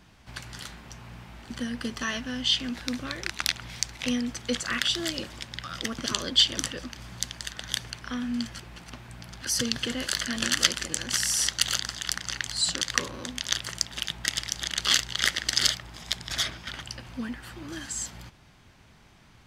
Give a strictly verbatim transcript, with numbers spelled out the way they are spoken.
the Godiva shampoo bar, and it's actually with the solid shampoo. Um, so you get it kind of like in this circle of wonderfulness.